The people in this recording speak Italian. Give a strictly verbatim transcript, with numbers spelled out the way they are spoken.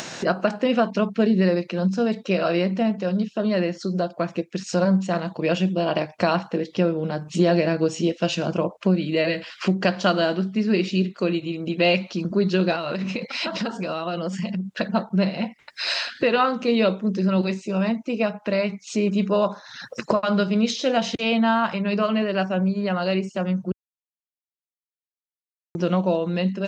A parte mi fa troppo ridere perché non so perché, ma evidentemente ogni famiglia del sud ha qualche persona anziana a cui piace barare a carte, perché io avevo una zia che era così e faceva troppo ridere, fu cacciata da tutti i suoi circoli di, di vecchi in cui giocava perché la sgavavano sempre, vabbè. Però anche io appunto ci sono questi momenti che apprezzi, tipo quando finisce la cena e noi donne della famiglia magari stiamo in cucina, no comment,